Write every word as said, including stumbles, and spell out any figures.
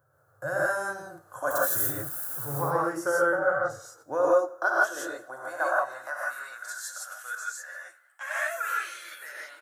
Um, quite a few. Why so fast? Well, actually, we've been out in every